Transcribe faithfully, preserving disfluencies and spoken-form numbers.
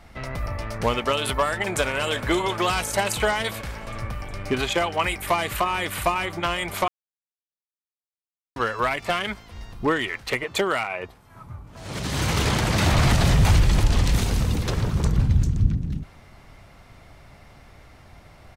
One of the Brothers of Bargains and another Google Glass test drive? Give us a shout, one eight five five, five nine five. Over at Ride Time, we're your ticket to ride.